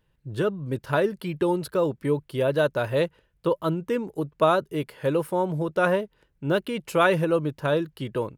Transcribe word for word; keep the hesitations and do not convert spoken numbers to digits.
जब methyl ketones का उपयोग किया जाता है तो अंतिम उत्पाद एक हैलोफ़ॉर्म होता है न कि ट्राइहैलोमिथाइल कीटोन।